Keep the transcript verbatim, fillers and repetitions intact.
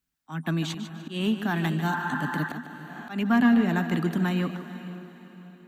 automation, AI కారణంగా అభద్రత, పనిభారాలు ఎలా పెరుగుతున్నాయో